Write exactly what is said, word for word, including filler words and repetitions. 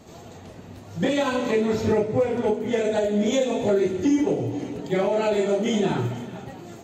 Vean que nuestro pueblo pierda el miedo colectivo que ahora le domina.